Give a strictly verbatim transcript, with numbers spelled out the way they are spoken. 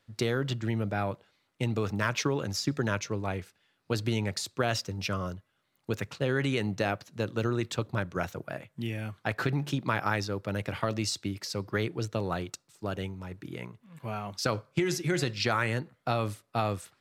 dared to dream about in both natural and supernatural life was being expressed in John with a clarity and depth that literally took my breath away. Yeah. I couldn't keep my eyes open. I could hardly speak. So great was the light flooding my being. Wow. So here's here's a giant of of